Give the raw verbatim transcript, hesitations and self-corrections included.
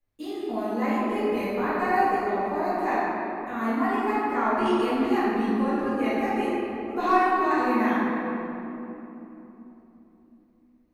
ᱤᱧ ᱚᱱᱞᱟᱭᱤᱱ ᱨᱮ ᱯᱮᱯᱟᱨ ᱫᱟᱨᱟᱭᱛᱮ ᱚᱯᱷᱟᱨ ᱟᱠᱟᱱ ᱟᱭᱢᱟ ᱞᱮᱠᱟᱱ ᱠᱟᱹᱣᱰᱤ ᱮᱢ ᱨᱮᱭᱟᱜ ᱵᱤᱠᱚᱞᱯᱚ ᱧᱮᱞ ᱠᱟᱛᱮᱧ ᱵᱷᱟᱹᱲᱩᱢᱵᱷᱟᱜ ᱞᱮᱱᱟ ᱾